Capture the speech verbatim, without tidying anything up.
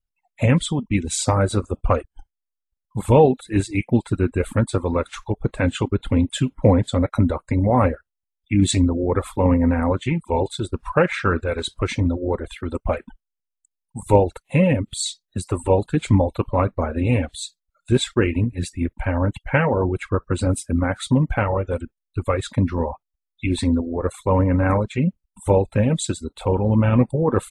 Amps would be the size of the pipe. Volt is equal to the difference of electrical potential between two points on a conducting wire. Using the water flowing analogy, volts is the pressure that is pushing the water through the pipe. Volt amps is the voltage multiplied by the amps. This rating is the apparent power, which represents the maximum power that a device can draw. Using the water flowing analogy, volt amps is the total amount of water